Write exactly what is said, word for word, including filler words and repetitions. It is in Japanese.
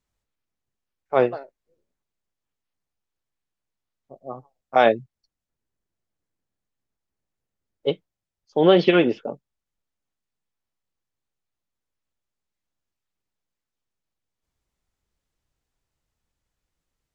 はい。あ、はい。え、そんなに広いんですか？